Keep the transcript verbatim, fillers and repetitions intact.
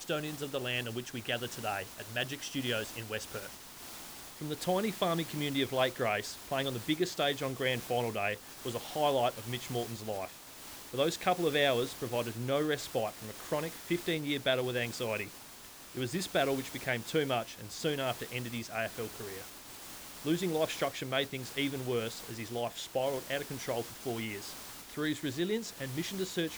custodians of the land on which we gather today at Magic Studios in West Perth. From the tiny farming community of Lake Grace, playing on the biggest stage on Grand Final Day was a highlight of Mitch Morton's life. For those couple of hours provided no respite from a chronic fifteen year battle with anxiety. It was this battle which became too much and soon after ended his A F L career. Losing life structure made things even worse as his life spiralled out of control for four years. Through his resilience and mission to search